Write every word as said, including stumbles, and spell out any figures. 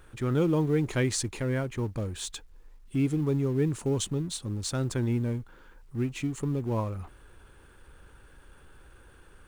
You are no longer in case to carry out your boast, even when your reinforcements on the Santo Nino reach you from La Guardia.